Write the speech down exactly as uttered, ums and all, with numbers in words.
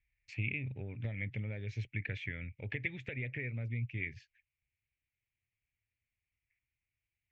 Sí, o realmente no le hayas explicación. ¿O qué te gustaría creer más bien que es?